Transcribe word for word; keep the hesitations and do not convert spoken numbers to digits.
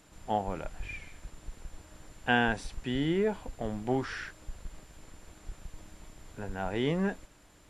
on relâche. Inspire, on bouche la narine